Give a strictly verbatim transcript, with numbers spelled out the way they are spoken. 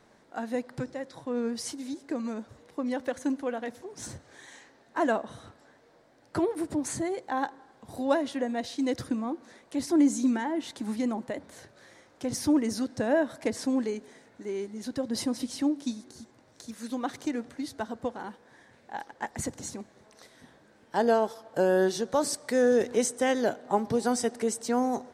avec peut-être euh, Sylvie comme euh, première personne pour la réponse. Alors, quand vous pensez à rouage de la machine, être humain, quelles sont les images qui vous viennent en tête ? Quels sont les auteurs, quels sont les, les, les auteurs de science-fiction qui, qui, qui vous ont marqué le plus par rapport à, à, à cette question ? Alors, euh, je pense que Estelle, en posant cette question,